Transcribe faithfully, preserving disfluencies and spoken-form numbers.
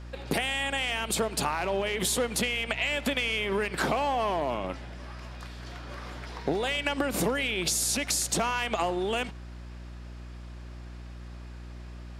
Pan Ams from Tidal Wave Swim Team, Anthony Rincon. Lane number three, six-time Olympic.